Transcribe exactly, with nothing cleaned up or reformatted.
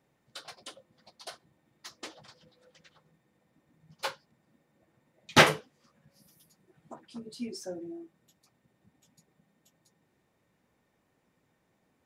Fuck you too, Sodium.